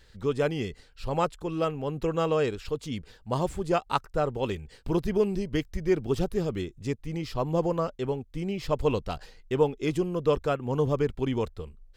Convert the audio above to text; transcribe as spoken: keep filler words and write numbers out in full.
জানিয়ে সমাজকল্যাণ মন্ত্রণালয়ের সচিব মাহফুজা আক্তার বলেন, প্রতিবন্ধী ব্যক্তিদের বোঝাতে হবে যে তিনি সম্ভাবনা এবং তিনিই সফলতা এবং এজন্য দরকার মনোভাবের পরিবর্তন